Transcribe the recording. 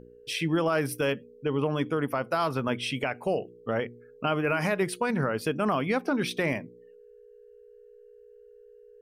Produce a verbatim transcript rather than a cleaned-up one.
she realized that there was only thirty-five thousand, like she got cold, right? And I, and I had to explain to her, I said, no, no, you have to understand.